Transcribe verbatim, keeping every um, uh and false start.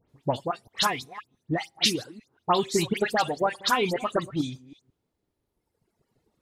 บอกว่าใช่และเชื่อเอาสิ่งที่พระเจ้าบอกว่าใช่ในพระคัมภีร์